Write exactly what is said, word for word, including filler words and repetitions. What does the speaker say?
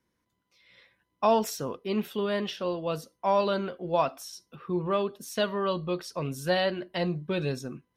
Also influential was Alan Watts, who wrote several books on Zen and Buddhism.